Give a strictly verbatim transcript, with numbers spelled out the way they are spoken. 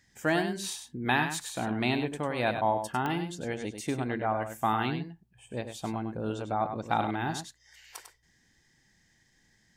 Friends, masks are mandatory at all times. There is a two hundred dollars fine if someone goes about without a mask.